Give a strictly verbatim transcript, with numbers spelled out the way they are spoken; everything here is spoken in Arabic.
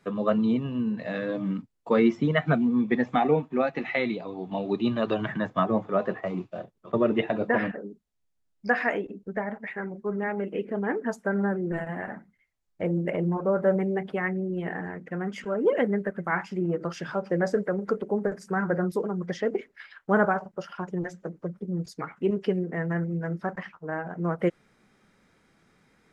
مغنيين آم، كويسين احنا بن- بنسمع لهم في الوقت الحالي، او موجودين نقدر ان احنا نسمع لهم في الوقت الحالي، فيعتبر دي حاجة ده كومن. حقيقي. ده حقيقي. انت عارف احنا المفروض نعمل ايه كمان؟ هستنى ال- ال- الموضوع ده منك يعني آه، كمان شوية، ان انت تبعت لي ترشيحات لناس انت ممكن تكون بتسمعها بدل ذوقنا متشابه، وانا بعت ترشيحات لناس انت ممكن تكون بتسمعها، يمكن آه، نن- ننفتح على نوع تاني.